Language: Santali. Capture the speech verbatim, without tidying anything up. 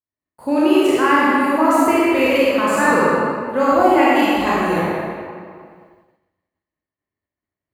ᱠᱷᱚᱱᱤᱡᱽ ᱟᱨ ᱦᱤᱭᱩᱢᱟᱥ ᱛᱮ ᱯᱮᱨᱮᱡ ᱦᱟᱥᱟ ᱫᱚ ᱨᱚᱦᱚᱭ ᱞᱟᱹᱜᱤᱫ ᱵᱷᱟᱜᱮᱭᱟ ᱾